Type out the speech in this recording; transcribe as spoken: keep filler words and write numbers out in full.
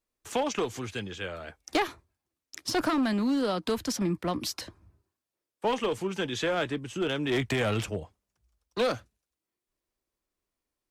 Foreslå fuldstændig særeje? Ja. Så kommer man ud og dufter som en blomst. Foreslå fuldstændig særeje, det betyder nemlig ikke det, alle tror. Ja.